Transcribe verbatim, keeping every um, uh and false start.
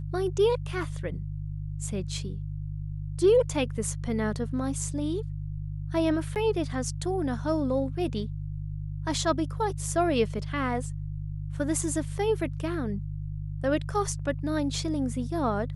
"My dear Catherine," said she, "do you take this pin out of my sleeve? I am afraid it has torn a hole already. I shall be quite sorry if it has, for this is a favourite gown, though it cost but nine shillings a yard."